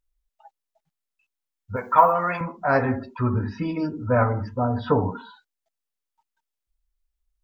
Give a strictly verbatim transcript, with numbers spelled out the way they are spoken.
The coloring added to the seal varies by source.